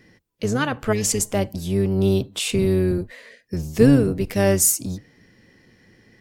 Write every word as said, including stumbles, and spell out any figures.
It's not a process that you need to do because